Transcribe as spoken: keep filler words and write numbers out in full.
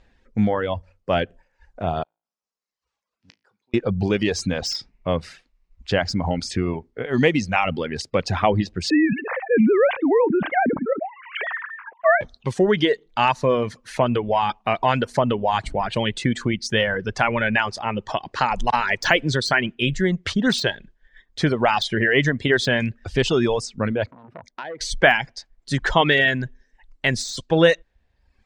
memorial, but uh, complete obliviousness of Jackson Mahomes to, or maybe he's not oblivious, but to how he's perceived. All right. Before we get off of fun to watch, uh, on to fun to watch, watch only two tweets there that I want to announce on the pod live. Titans are signing Adrian Peterson to the roster here. Adrian Peterson, officially the oldest running back. I expect to come in and split